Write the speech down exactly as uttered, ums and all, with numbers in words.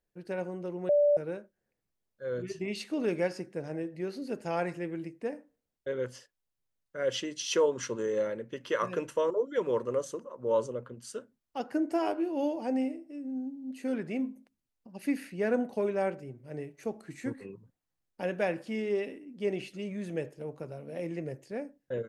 bir tarafında Rumeli. Evet. Değişik oluyor gerçekten. Hani diyorsunuz ya tarihle birlikte. Evet. Her şey iç içe olmuş oluyor yani. Peki Evet. akıntı falan olmuyor mu orada? Nasıl? Boğazın akıntısı? Akıntı abi o hani şöyle diyeyim hafif yarım koylar diyeyim. Hani çok Hı küçük. hı. Hani belki genişliği yüz metre o kadar veya elli metre. Evet.